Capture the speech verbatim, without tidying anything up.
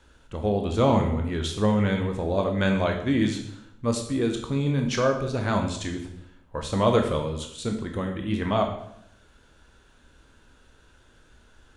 To hold his own when he is thrown in with a lot of men like these must be as clean and sharp as a hound's tooth, or some other fellow's simply going to eat him up.